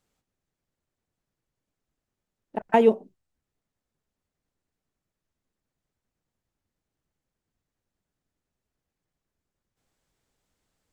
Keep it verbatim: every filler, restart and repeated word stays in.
Aí eu,